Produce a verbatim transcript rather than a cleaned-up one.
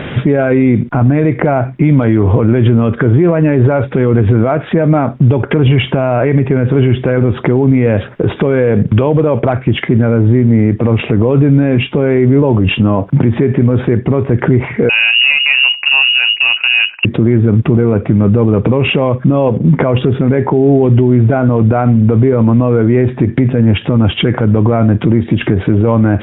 Rusija i Amerika imaju određeno otkazivanja i zastoje u rezervacijama, dok tržišta, emitivna tržišta Europske unije stoje dobro, praktički na razini prošle godine, što je i logično. Prisjetimo se proteklih turizam tu relativno dobro prošao, no kao što sam rekao u uvodu, iz dana u dan dobivamo nove vijesti, pitanje što nas čeka do glavne turističke sezone